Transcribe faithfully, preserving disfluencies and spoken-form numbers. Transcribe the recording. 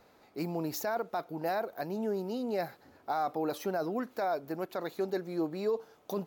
inmunizar, vacunar a niños y niñas, a población adulta de nuestra región del Biobío con